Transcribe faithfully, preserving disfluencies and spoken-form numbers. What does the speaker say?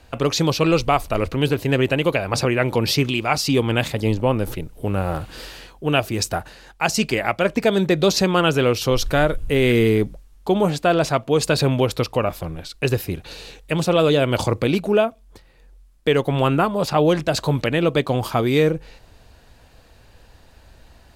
Próximos son los BAFTA, los premios del cine británico, que además abrirán con Shirley Bassey, homenaje a James Bond, en fin, una, una fiesta. Así que, a prácticamente dos semanas de los Oscar, eh, ¿cómo están las apuestas en vuestros corazones? Es decir, hemos hablado ya de mejor película, pero como andamos a vueltas con Penélope, con Javier,